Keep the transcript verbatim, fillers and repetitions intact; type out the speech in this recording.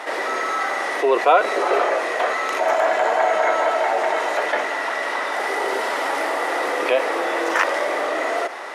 Pull it apart. Okay.